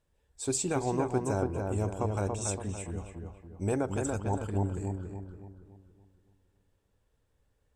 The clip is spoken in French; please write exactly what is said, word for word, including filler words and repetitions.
Ceci la rend non potable et impropre à la pisciculture, même après traitement préliminaire.